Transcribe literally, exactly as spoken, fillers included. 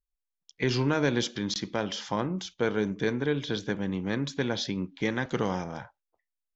És una de les principals fonts per entendre els esdeveniments de la Cinquena Croada.